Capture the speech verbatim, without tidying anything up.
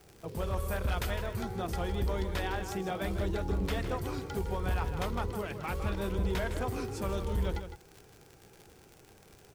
No puedo ser rapero, no soy vivo y real, si no vengo yo de un gueto. Tú pones las normas, tú eres máster del universo, solo tú y los...